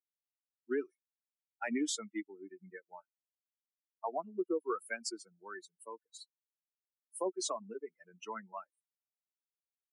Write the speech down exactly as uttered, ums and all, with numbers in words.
Really? I knew some people who didn't get one. I want to look over offenses and worries and focus. Focus on living and enjoying life.